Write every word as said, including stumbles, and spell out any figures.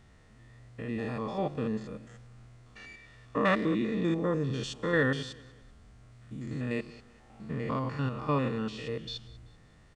And you have a hope in it. Alright, well, you can do more than just squares. You can make, make all kinds of polygon shapes.